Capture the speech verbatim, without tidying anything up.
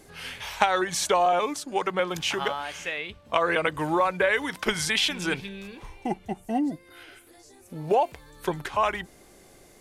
Harry Styles, Watermelon Sugar. Ah, I see. Ariana Grande with Positions mm-hmm. and W A P from Cardi